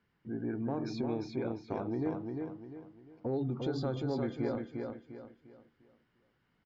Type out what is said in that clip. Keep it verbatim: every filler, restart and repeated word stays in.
Ve bir maksimum fiyat tahmini oldukça saçma bir fiyat.